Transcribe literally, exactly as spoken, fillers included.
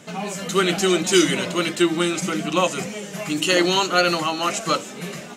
twenty-two and two, you know, twenty-two wins, twenty-two losses. In K one, I don't know how much, but